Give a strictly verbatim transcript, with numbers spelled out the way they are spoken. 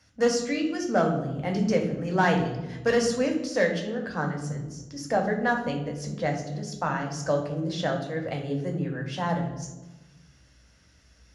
The street was lonely and indifferently lighted, but a swift search and reconnaissance discovered nothing that suggested a spy skulking the shelter of any of the nearer shadows.